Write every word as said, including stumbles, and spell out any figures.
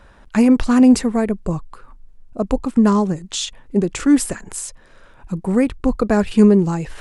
I am planning to write a book, a book of knowledge in the true sense, a great book about human life,